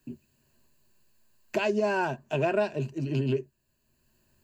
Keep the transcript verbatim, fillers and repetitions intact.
Calla, agarra el, el- el-